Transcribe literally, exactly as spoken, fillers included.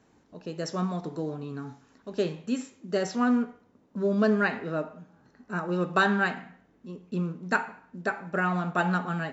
Okay, there's one more to go only now. Okay, this there's one woman right with a ah with a bun right in in dark dark brown one bun up one right